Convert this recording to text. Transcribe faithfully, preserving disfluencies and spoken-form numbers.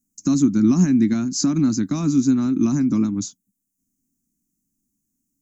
tasude lahendiga sarnase kaasusena lahend olemas.